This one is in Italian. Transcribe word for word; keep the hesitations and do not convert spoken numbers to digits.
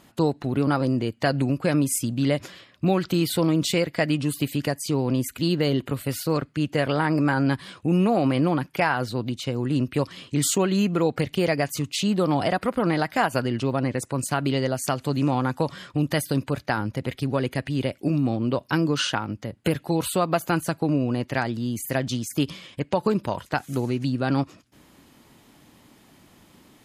oppure una vendetta dunque ammissibile. Molti sono in cerca di giustificazioni, scrive il professor Peter Langman, un nome non a caso, dice Olimpio. Il suo libro Perché i ragazzi uccidono era proprio nella casa del giovane responsabile dell'assalto di Monaco, un testo importante per chi vuole capire un mondo angosciante, percorso abbastanza comune tra gli stragisti e poco importa dove vivano.